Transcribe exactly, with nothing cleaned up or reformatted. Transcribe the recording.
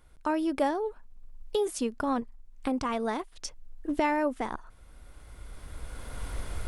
Are you go? Is you gone, and I left? Very well.